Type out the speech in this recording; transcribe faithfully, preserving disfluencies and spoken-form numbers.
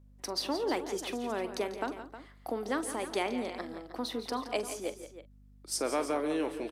Attention, la question euh, gagne-pain. Combien ça gagne un consultant S I S ? Ça va varier en fonction